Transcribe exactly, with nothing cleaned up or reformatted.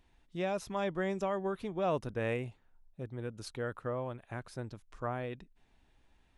Yes, my brains are working well today, admitted the Scarecrow, an accent of pride.